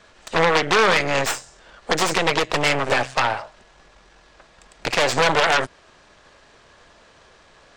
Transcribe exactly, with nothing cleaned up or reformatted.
And what we're doing is we're just going to get the name of that file. Because remember, our